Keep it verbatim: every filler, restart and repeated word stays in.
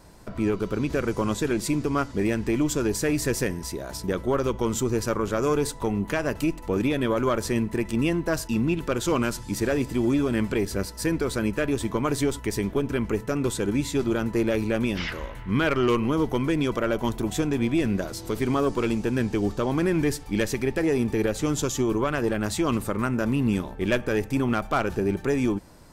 rápido que permite reconocer el síntoma mediante el uso de seis esencias. De acuerdo con sus desarrolladores, con cada kit podrían evaluarse entre quinientas y mil personas y será distribuido en empresas, centros sanitarios y comercios que se encuentren prestando servicio durante el aislamiento. Merlo, nuevo convenio para la construcción de viviendas, fue firmado por el intendente Gustavo Menéndez y la secretaria de Integración Sociourbana de la Nación, Fernanda Minio. El acta destina una parte del predio